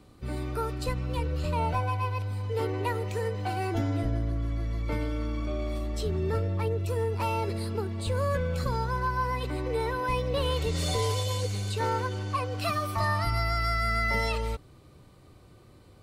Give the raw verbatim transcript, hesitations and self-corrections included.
Cô chấp nhận hết nên đau thương em nhiều, chỉ mong anh thương em một chút thôi. Nếu anh đi thì xin cho em theo dõi.